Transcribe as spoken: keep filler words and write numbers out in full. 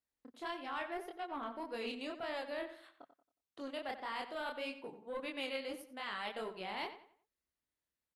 अच्छा यार, वैसे मैं वहां को गई नहीं हूँ, पर अगर तूने बताया तो अब एक वो भी मेरे लिस्ट में ऐड हो गया है।